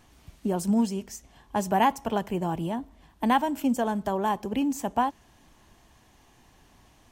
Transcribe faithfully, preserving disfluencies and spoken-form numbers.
I els músics, esverats per la cridòria, anaven fins a l'entaulat obrint-se pas